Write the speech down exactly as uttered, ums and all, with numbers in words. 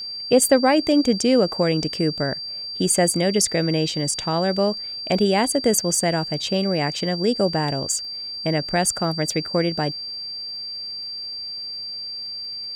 It's the right thing to do, according to Cooper. He says no discrimination is tolerable, and he adds that this will set off a chain reaction of legal battles. In a press conference recorded by